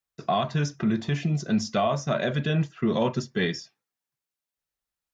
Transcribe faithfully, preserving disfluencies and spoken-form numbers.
Artists, politicians and stars are evident throughout the space.